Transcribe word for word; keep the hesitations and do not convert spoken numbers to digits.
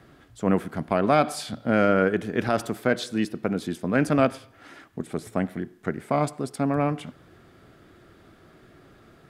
So when we compile that, uh, it, it has to fetch these dependencies from the internet, which was thankfully pretty fast this time around.